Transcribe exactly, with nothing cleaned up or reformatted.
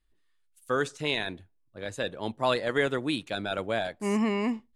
firsthand, like I said, on probably every other week I'm at a W E X. Mm-hmm.